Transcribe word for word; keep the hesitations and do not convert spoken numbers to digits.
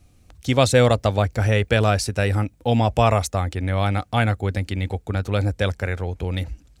kiva seurata, vaikka he ei pelaisi sitä ihan omaa parastaankin. Ne on aina, aina kuitenkin, niin kun ne tulee sinne telkkariruutuun, niin